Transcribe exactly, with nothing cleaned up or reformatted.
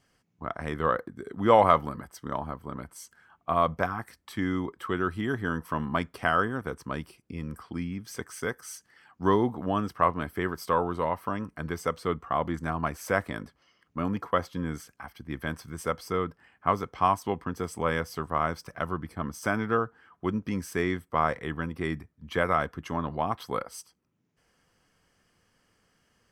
Well, hey, there are, we all have limits. We all have limits. Uh, back to Twitter here, hearing from Mike Carrier. That's Mike in Cleve sixty-six. Rogue One is probably my favorite Star Wars offering, and this episode probably is now my second. My only question is, after the events of this episode, how is it possible Princess Leia survives to ever become a senator? Wouldn't being saved by a renegade Jedi put you on a watch list?